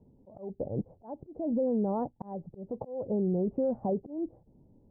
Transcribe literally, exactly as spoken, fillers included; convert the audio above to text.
open. That's because they're not as difficult in nature hiking.